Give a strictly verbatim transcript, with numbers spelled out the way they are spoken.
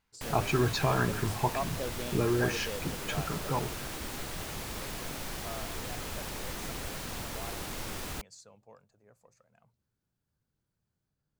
After retiring from hockey, LaRoche took up golf. It's so important to the Air Force right now.